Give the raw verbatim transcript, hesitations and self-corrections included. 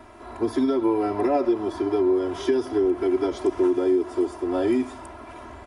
Мы всегда бываем рады, мы всегда бываем счастливы, когда что-то удается восстановить.